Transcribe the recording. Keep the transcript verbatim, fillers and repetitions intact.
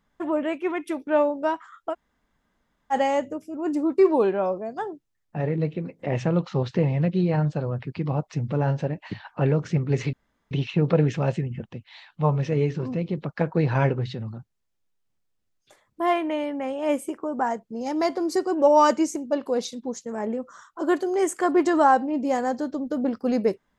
बोल रहे कि मैं चुप रहूंगा और आ रहा है, तो फिर वो झूठ ही बोल रहा होगा ना। अरे लेकिन ऐसा लोग सोचते नहीं है ना कि ये आंसर होगा, क्योंकि बहुत सिंपल आंसर है और लोग सिंपलिसिटी के ऊपर विश्वास ही नहीं करते. वो हमेशा यही सोचते हैं कि पक्का कोई हार्ड क्वेश्चन होगा. भाई नहीं नहीं, ऐसी कोई बात नहीं है। मैं तुमसे कोई बहुत ही सिंपल क्वेश्चन पूछने वाली हूँ। अगर तुमने इसका भी जवाब नहीं दिया ना, तो तुम तो बिल्कुल ही बेकार